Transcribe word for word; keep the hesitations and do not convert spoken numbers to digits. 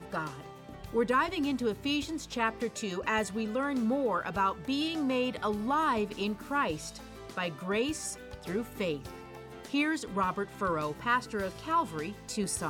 God. We're diving into Ephesians chapter two as we learn more about being made alive in Christ by grace through faith. Here's Robert Furrow, pastor of Calvary, Tucson.